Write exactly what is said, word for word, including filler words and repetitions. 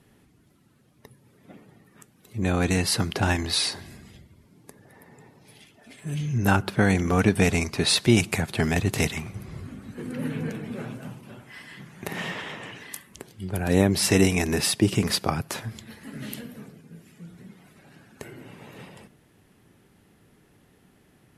You know, it is sometimes not very motivating to speak after meditating. But I am sitting in this speaking spot.